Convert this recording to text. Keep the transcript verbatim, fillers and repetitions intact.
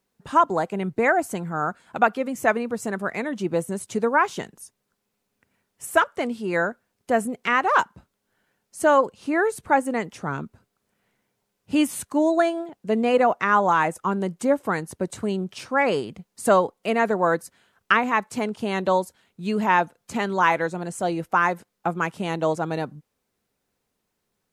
public and embarrassing her about giving seventy percent of her energy business to the Russians. Something here doesn't add up. So here's President Trump. He's schooling the NATO allies on the difference between trade. So in other words, I have ten candles, you have ten lighters. I'm going to sell you five of my candles. I'm going to